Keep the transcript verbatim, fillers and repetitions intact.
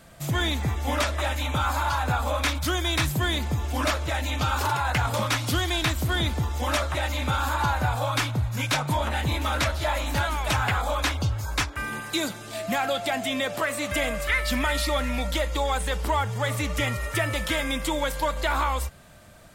Free, Ulotia ni mahala, homie. Dreaming is free, Ulotia ni mahala, homie. Dreaming is free, Ulotia ni mahala, homie. Nikakona ni malotia inankara, homie. Yeah. Nalotia ndine president. She mentioned Mugeto as a proud resident. Turn the game into a slaughterhouse.